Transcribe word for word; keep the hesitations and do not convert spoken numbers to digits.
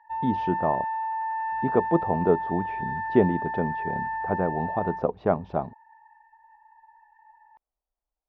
意识到一个不同的族群建立的政权，它在文化的走向上